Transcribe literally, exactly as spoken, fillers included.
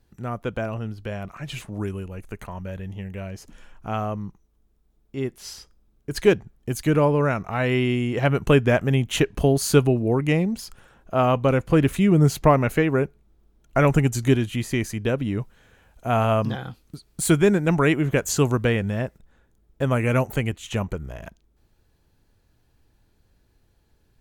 Not that battle hymn's bad. I just really like the combat in here, guys. Um, it's it's good. It's good all around. I haven't played that many chip pull Civil War games, uh, but I've played a few, and this is probably my favorite. I don't think it's as good as G C A C W. Um, no. So then at number eight, we've got Silver Bayonet, and like I don't think it's jumping that.